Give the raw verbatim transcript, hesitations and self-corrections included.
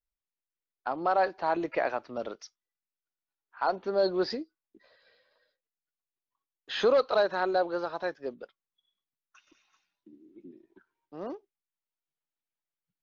أمراج تحلك يا أخت مرت حنت مجبسي شروط رايت هلا بجزا خطاي تقبر هم